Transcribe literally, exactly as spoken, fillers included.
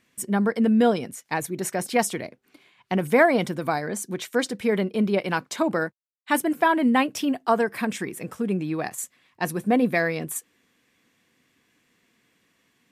number in the millions, as we discussed yesterday. And a variant of the virus, which first appeared in India in October, has been found in nineteen other countries, including the U S. As with many variants,